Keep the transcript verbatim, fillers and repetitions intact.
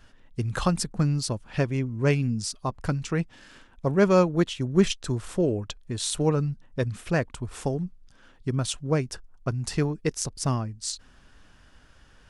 in consequence of heavy rains upcountry. A river which you wish to ford is swollen and flecked with foam. You must wait until it subsides.